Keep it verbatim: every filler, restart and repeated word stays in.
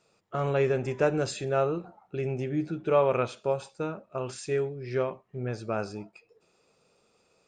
En la identitat nacional, l'individu troba resposta al seu jo més bàsic.